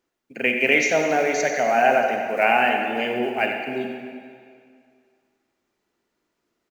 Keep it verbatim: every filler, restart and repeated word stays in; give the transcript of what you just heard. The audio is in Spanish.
regresa una vez acabada la temporada de nuevo al club.